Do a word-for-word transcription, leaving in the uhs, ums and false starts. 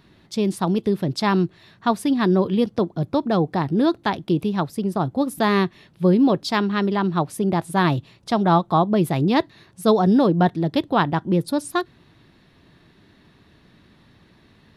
trên sáu mươi tư phần trăm. Học sinh Hà Nội liên tục ở top đầu cả nước tại kỳ thi học sinh giỏi quốc gia với một trăm hai mươi lăm học sinh đạt giải, trong đó có bảy giải nhất. Dấu ấn nổi bật là kết quả đặc biệt xuất sắc